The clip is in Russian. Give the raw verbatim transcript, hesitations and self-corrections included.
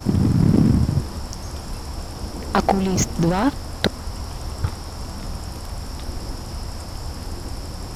Окулист два.